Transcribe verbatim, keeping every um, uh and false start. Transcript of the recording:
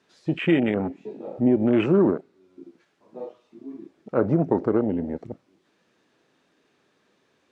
с сечением медной жилы один-полтора миллиметра.